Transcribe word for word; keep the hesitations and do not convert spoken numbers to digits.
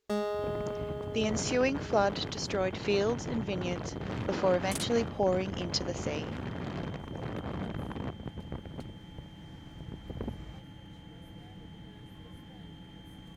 The ensuing flood destroyed fields and vineyards before eventually pouring into the sea.